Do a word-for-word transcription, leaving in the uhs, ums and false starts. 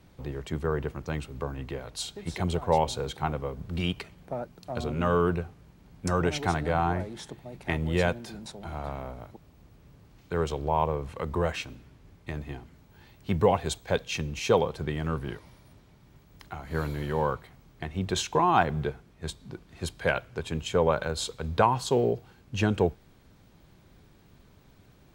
They are two very different things with Bernie Goetz. He comes across as kind of a geek, but, um, as a nerd, nerdish kind of guy, and yet uh, there is a lot of aggression in him. He brought his pet chinchilla to the interview uh, here in New York, and he described his, his pet, the chinchilla, as a docile, gentle